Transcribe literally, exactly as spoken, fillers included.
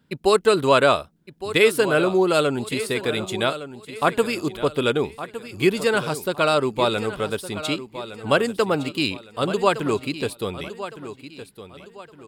ఈ పోర్టల్ ద్వారా దేశ నలుమూలల నుంచి సేకరించిన అటవీ ఉత్పత్తులను, గిరిజన హస్తకళారూపాలను ప్రదర్శించి మరింత మందికి అందుబాటులోకి తెస్తోంది.